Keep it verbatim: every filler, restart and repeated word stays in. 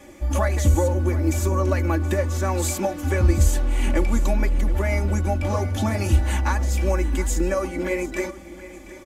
Price roll with me, sorta like my Dutch zone, smoke Phillies. And we gon' make it rain, we gon' blow plenty. I just wanna get to know you, man. Anything